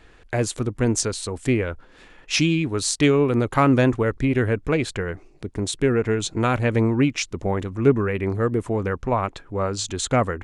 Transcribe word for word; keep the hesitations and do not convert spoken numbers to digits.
As for the Princess Sophia, she was still in the convent where Peter had placed her, the conspirators not having reached the point of liberating her before their plot was discovered.